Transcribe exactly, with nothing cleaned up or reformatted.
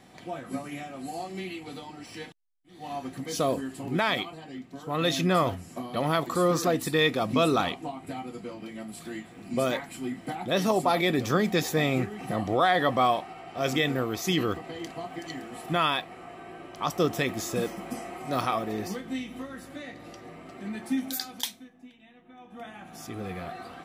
Well, he had a long meeting with ownership. So, night, just want to let you know, don't have Curls Light today, got Bud Light. But let's hope I get to drink this thing and brag about us getting a receiver. If not, I'll still take a sip. You know how it is. With the first pick in the two thousand fifteen N F L Draft. See what they got.